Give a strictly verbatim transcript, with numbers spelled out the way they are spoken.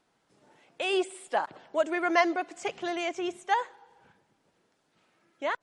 Easter. What do we remember particularly at Easter? Yeah?